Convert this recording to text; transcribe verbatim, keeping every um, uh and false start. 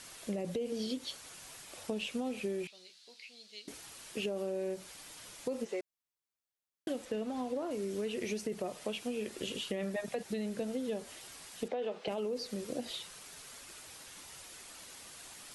La Belgique, franchement, je j'en ai aucune idée. Genre, euh... ouais, vous savez, genre c'est vraiment un roi et ouais, je, je sais pas. Franchement, je, je, je sais même, même pas te donner une connerie. Genre, je sais pas, genre Carlos, mais ouais.